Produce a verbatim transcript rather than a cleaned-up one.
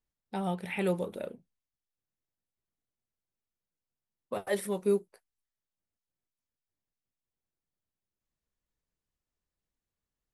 اه كان حلو برضه قوي. والف مبروك.